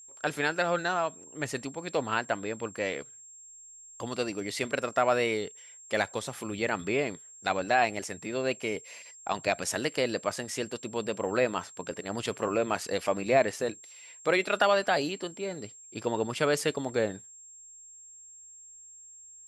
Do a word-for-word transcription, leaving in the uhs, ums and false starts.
al final de la jornada me sentí un poquito mal también porque, como te digo, yo siempre trataba de que las cosas fluyeran bien, la verdad, en el sentido de que, aunque a pesar de que le pasen ciertos tipos de problemas, porque tenía muchos problemas eh, familiares él, pero yo trataba de estar ahí, ¿tú entiendes? Y como que muchas veces como que